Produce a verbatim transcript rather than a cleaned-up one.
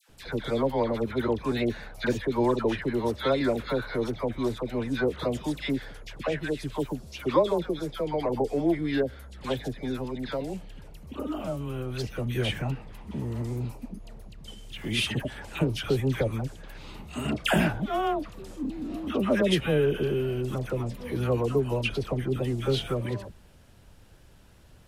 Trenował nawet wygrał turniej Mercy'ego Worlda u siebie w Australii. Jan Fest wystąpił ostatnio w lidze francuskiej. Czy pan się w jakiś sposób przyglądał się tym sędziom albo omówił je właśnie z tymi zawodnikami? No, no wystąpił się. Hmm. Oczywiście przez internet. No, rozmawialiśmy y, na temat tych zawodów, bo on przystąpił do nich bez żadnych